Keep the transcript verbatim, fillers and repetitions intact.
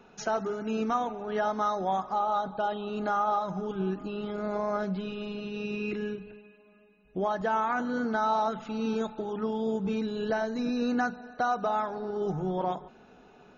ابن مريم وآتيناه الإنجيل وجعلنا في قلوب الذين اتبعوه